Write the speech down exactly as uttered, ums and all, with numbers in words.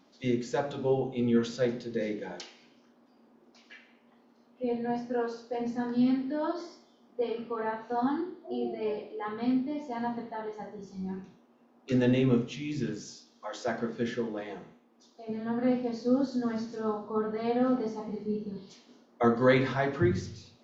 be acceptable in your sight today, God. Que nuestros pensamientos del corazón y de la mente sean aceptables a ti, Señor. In the name of Jesus, our sacrificial lamb. En el nombre de Jesús, nuestro cordero de sacrificio. Our great high priest.